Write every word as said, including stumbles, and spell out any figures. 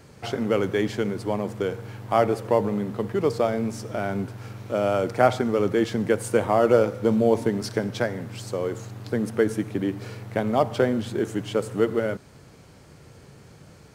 Cache invalidation is one of the hardest problems in computer science, and uh, cache invalidation gets the harder the more things can change. So if things basically cannot change, if it's just